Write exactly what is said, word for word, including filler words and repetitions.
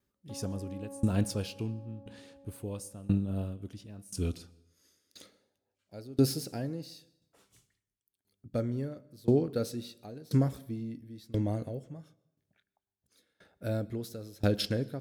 ich sag mal so, die letzten ein, zwei Stunden, bevor es dann äh, wirklich ernst wird? Also das ist eigentlich bei mir so, dass ich alles mache, wie, wie ich es normal auch mache. Äh, bloß, dass es halt Schnellkraft